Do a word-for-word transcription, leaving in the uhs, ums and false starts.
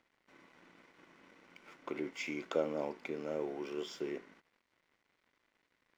включи канал киноужасы